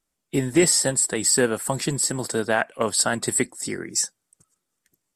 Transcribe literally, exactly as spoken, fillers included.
In this sense they serve a function similar to that of scientific theories.